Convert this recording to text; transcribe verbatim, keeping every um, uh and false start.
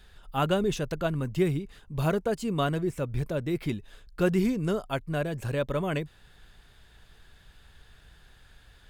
आगामी शतकांमध्येही भारताची मानवी सभ्यता देखील कधीही न आटणाऱ्या झऱ्याप्रमाणे